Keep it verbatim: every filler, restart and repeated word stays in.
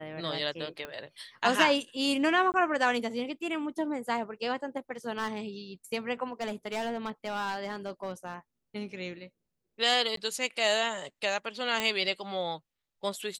de verdad. No, yo la que... tengo que ver. Ajá. O sea, y, y no nada más con la protagonista, sino que tiene muchos mensajes, porque hay bastantes personajes y siempre como que la historia de los demás te va dejando cosas. Es increíble. Claro, entonces cada, cada personaje viene como con su